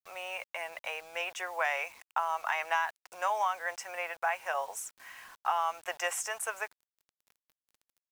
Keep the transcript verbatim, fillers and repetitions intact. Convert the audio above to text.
me in a major way. Um, I am not no longer intimidated by hills. Um, the distance of the